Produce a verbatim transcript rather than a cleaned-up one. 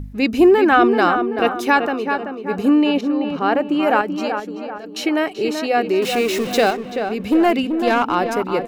विभिन्ननाम्ना प्रख्यातमिदं विभिन्नेषु भारतीयराज्येषु दक्षिण एशियादेशेषु च विभिन्नरीत्या आचर्यते।